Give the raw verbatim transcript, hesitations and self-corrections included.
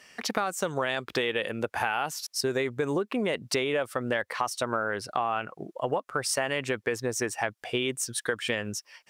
talked about some Ramp data in the past. So they've been looking at data from their customers on what percentage of businesses have paid subscriptions